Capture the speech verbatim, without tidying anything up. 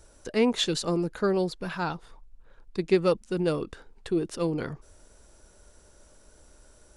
anxious on the colonel's behalf to give up the note to its owner.